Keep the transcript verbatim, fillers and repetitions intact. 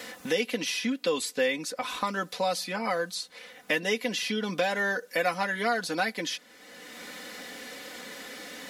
they can shoot those things one hundred plus yards, and they can shoot them better at one hundred yards than I can shoot.